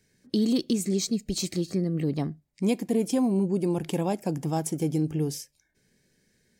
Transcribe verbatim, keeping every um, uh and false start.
или излишне впечатлительным людям. Некоторые темы мы будем маркировать как двадцать один плюс.